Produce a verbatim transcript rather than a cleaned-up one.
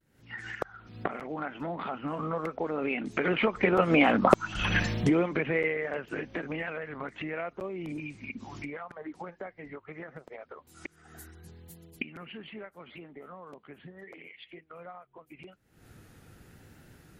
para algunas monjas, no, no recuerdo bien, pero eso quedó en mi alma. Yo empecé a terminar el bachillerato y un día me di cuenta que yo quería hacer teatro. Y no sé si era consciente o no, lo que sé es que no era condición